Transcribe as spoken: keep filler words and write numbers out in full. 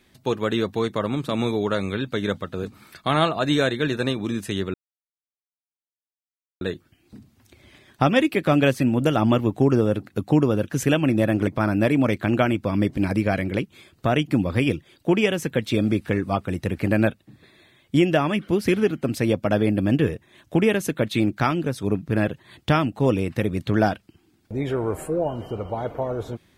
Passport வடிவ புகைப்படமும் சமூக ஊடகங்களில் பகிரப்பட்டது. ஆனால் அதிகாரிகள் இதனை உறுதி செய்யவில்லை. அமெரிக்க காங்கிரசின் முதல் அமர்வு கூடுவதற்கு சில மணி நேரங்களுக்கான நெறிமுறை கண்காணிப்பு அமைப்பின் அதிகாரங்களை பறிக்கும் வகையில் குடியரசுக் கட்சி எம்பிக்கள் வாக்களித்திருக்கின்றனர். இந்த அமைப்பு சீர்திருத்தம் செய்யப்பட வேண்டும் என்று குடியரசுக் கட்சியின் காங்கிரஸ் உறுப்பினர் டாம் கோலே தெரிவித்துள்ளார்.